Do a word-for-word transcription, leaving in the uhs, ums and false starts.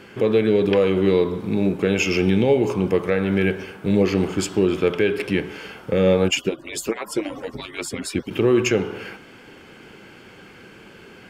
Подарила два ювела, ну, конечно же, не новых, но, по крайней мере, мы можем их использовать. Опять-таки, значит, администрация во главе с Алексеем Петровичем